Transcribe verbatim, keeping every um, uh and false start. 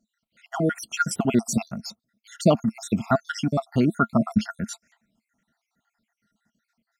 And it's just the way it sounds. Self-investing, how much you want to pay for car insurance.